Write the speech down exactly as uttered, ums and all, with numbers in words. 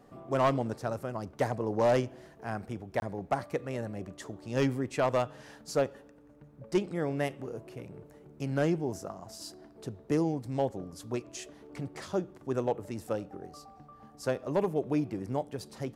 When I'm on the telephone, I gabble away and people gabble back at me and they may be talking over each other. So deep neural networking enables us to build models which can cope with a lot of these vagaries. So a lot of what we do is not just take